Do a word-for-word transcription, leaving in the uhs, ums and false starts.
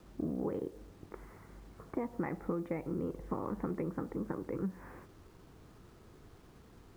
Wait, that's my project mate for something something something.